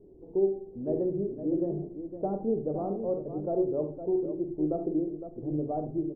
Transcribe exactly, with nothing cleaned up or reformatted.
को मेडल भी दिए गए हैं। साथ ही जवान और अधिकारी डॉग्स को उनकी सेवा के लिए धन्यवाद भी